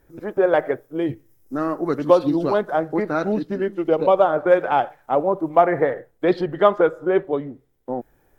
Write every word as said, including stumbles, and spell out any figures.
treated like a slave. Because you went and gave two shillings to the mother and said, I, I want to marry her. Then she becomes a slave for you.